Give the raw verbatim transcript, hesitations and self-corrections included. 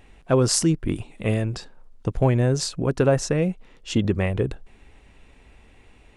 I was sleepy, and the point is, what did I say? She demanded.